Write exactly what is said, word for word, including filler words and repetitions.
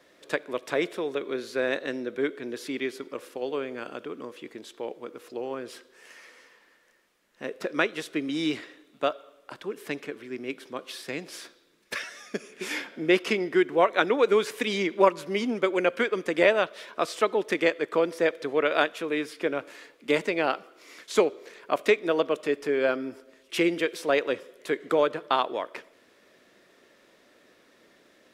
particular title that was uh, in the book and the series that we're following. I, I don't know if you can spot what the flaw is. It, it might just be me, but I don't think it really makes much sense. Making good work. I know what those three words mean, but when I put them together, I struggle to get the concept of what it actually is kind of getting at. So I've taken the liberty to um, change it slightly to God at work.